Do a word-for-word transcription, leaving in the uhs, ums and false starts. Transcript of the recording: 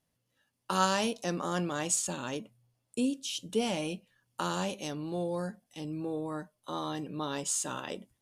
I am on my side. Each day, I am more and more on my side.